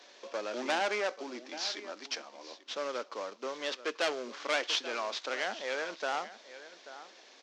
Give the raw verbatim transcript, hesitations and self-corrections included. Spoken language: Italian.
Un'aria pulitissima, diciamolo. Sono d'accordo, mi aspettavo un fresh dell'Ostraga, in realtà